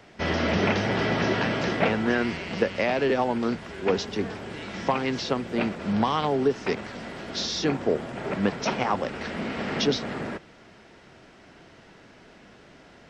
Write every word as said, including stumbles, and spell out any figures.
And then the added element was to find something monolithic, simple, metallic, just